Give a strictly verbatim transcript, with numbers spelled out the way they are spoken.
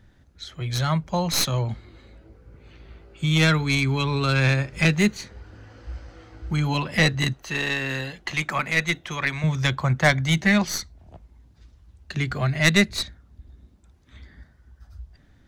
So for example, so here we will uh, edit. We will edit, uh, click on edit to remove the contact details. Click on edit.